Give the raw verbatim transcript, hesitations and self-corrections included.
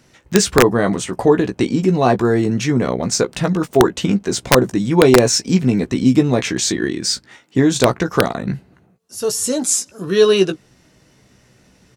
This program was recorded at the Egan Library in Juneau on September fourteenth as part of the U A S Evening at the Egan Lecture Series. Here's Doctor Krein. So since really the